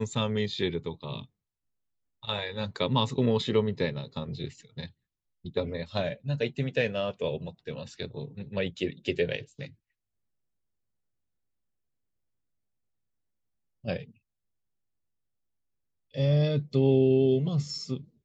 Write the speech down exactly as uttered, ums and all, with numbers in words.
サンミッシェルとか、はい、なんか、まあ、あそこもお城みたいな感じですよね。見た目、はい。なんか行ってみたいなとは思ってますけど、まあ、行け、行けてないですね。はい。えっと、まあ、す、